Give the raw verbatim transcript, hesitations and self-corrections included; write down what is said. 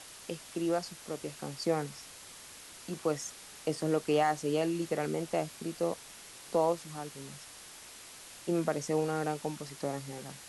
escriba sus propias canciones. Y pues eso es lo que ella hace. Ella literalmente ha escrito todos sus álbumes. Y me parece una gran compositora en general.